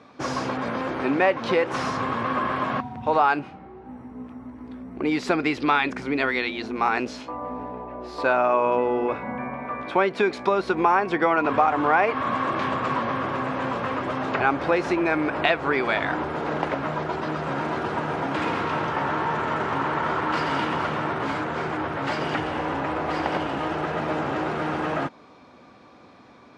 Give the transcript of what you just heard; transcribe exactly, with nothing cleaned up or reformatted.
And med kits. Hold on. I'm gonna use some of these mines because we never get to use the mines. So, twenty-two explosive mines are going in the bottom right. And I'm placing them everywhere.